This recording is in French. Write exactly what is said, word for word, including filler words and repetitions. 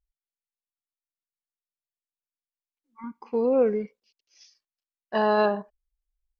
Cool. Euh,